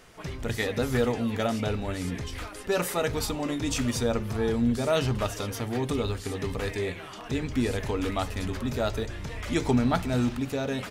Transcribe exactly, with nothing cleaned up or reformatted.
perché è davvero un gran bel morning glitch. Per fare questo morning glitch vi serve un garage abbastanza vuoto, dato che lo dovrete riempire con le macchine duplicate. Io come macchina da duplicare